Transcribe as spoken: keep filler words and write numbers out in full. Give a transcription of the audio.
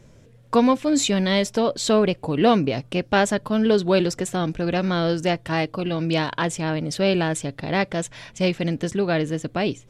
¿Cómo funciona esto sobre Colombia? ¿Qué pasa con los vuelos que estaban programados de acá de Colombia hacia Venezuela, hacia Caracas, hacia diferentes lugares de ese país?